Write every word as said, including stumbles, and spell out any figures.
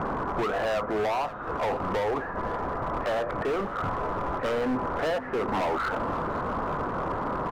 would have lots of both active and passive motion.